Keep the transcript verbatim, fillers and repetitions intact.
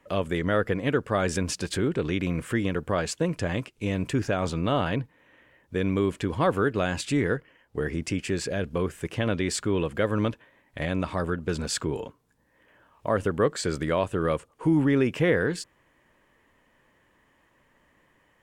of the American Enterprise Institute, a leading free enterprise think tank, in two thousand nine, then moved to Harvard last year, where he teaches at both the Kennedy School of Government and the Harvard Business School. Arthur Brooks is the author of Who Really Cares?